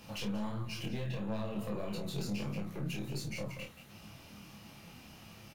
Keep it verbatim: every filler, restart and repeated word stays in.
Ateban studierte Wahl- und Verwaltungswissenschaft und Kulturwissenschaft.